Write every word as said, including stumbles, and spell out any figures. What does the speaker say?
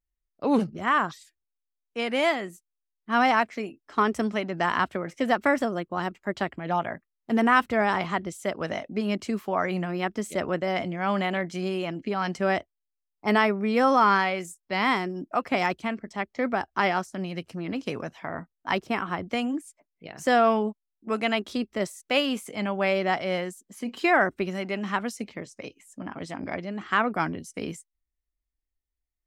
Oh, yeah, it is. How I actually contemplated that afterwards. Because at first I was like, well, I have to protect my daughter. And then after I had to sit with it, being a two four, you know, you have to sit yeah. with it and your own energy and feel into it. And I realized then, okay, I can protect her, but I also need to communicate with her. I can't hide things. Yeah. So we're going to keep this space in a way that is secure, because I didn't have a secure space when I was younger. I didn't have a grounded space.